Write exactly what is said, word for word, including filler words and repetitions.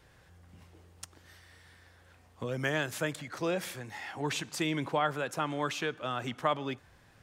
Well, amen. Thank you, Cliff, and worship team and choir for that time of worship. Uh, he probably